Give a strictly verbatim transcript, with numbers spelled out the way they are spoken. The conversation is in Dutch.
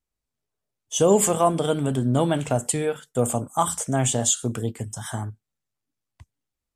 Zo veranderen we de nomenclatuur door van acht naar zes rubrieken te gaan.